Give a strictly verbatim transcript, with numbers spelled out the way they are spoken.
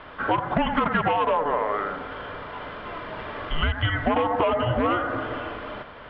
और खुल करके बाहर आ रहा है, लेकिन बड़ा ताजुब है